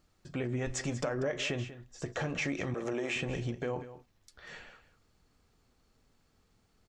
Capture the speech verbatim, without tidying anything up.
Bolivia to give direction to the country and revolution that he built.